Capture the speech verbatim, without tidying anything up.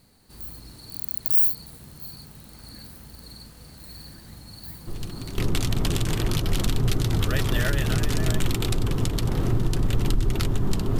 Right there, and I,